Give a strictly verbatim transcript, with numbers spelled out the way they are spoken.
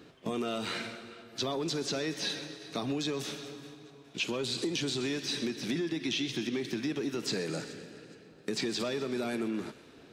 Und äh, es war unsere Zeit, Gachmusjow, ich war inspiriert mit wilden Geschichten, die möchte ich lieber erzählen. Jetzt geht es weiter mit einem